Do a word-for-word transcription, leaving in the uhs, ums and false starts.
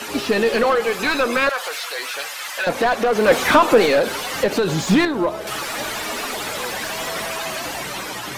in order to do the manifestation, and if that doesn't accompany it, it's a zero.